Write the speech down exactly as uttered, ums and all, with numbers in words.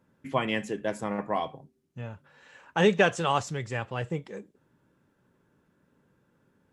finance it. That's not a problem. Yeah. I think that's an awesome example. I think